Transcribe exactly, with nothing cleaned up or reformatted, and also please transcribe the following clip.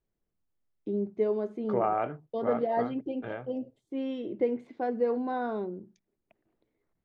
Então, assim, Claro, toda claro, viagem claro. tem que, É. tem que se, tem que se fazer uma,